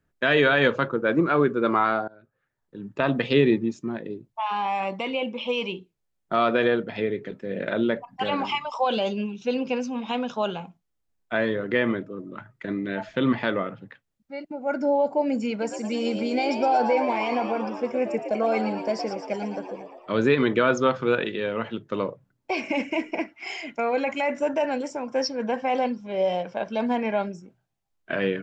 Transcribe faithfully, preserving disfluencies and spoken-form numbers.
ايوه ايوه فاكره، ده قديم قوي، ده ده مع بتاع البحيري، دي اسمها ايه؟ بتاع داليا البحيري. اه داليا البحيري كانت قال لك. طالع محامي خلع، الفيلم كان اسمه محامي خلع. ايوه جامد والله، كان فيلم حلو على فكره. فيلم برضه هو كوميدي، بس بي... بيناقش بقى قضية معينة برضه، فكرة الطلاق المنتشر والكلام ده كله. هو زهق من الجواز بقى فبدأ يروح للطلاق. بقول لك لا تصدق، انا لسه مكتشفة ده فعلا في في افلام هاني رمزي. ايوه